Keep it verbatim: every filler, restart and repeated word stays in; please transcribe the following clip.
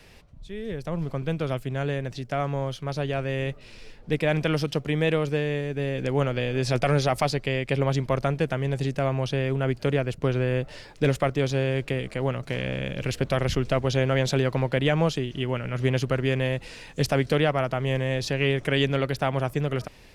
Sí, estamos muy contentos. Al final eh, necesitábamos, más allá de, de quedar entre los ocho primeros, de, de, de, bueno, de, de saltarnos esa fase que, que es lo más importante, también necesitábamos eh, una victoria después de, de los partidos eh, que, que, bueno, que respecto al resultado pues, eh, no habían salido como queríamos y, y bueno, nos viene súper bien eh, esta victoria para también eh, seguir creyendo en lo que estábamos haciendo. Que lo está...